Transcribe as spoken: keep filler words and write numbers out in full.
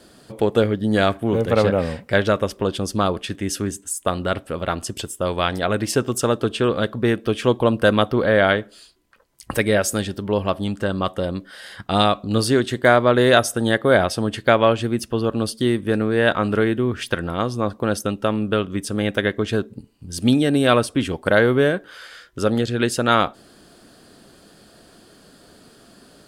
po té hodině a půl, takže pravda, no. Každá ta společnost má určitý svůj standard v rámci představování, ale když se to celé točilo, jakoby točilo kolem tématu A I, tak je jasné, že to bylo hlavním tématem a mnozí očekávali, a stejně jako já jsem očekával, že víc pozornosti věnuje Androidu čtrnáct, nakonec ten tam byl víceméně tak jakože zmíněný, ale spíš okrajově, zaměřili se na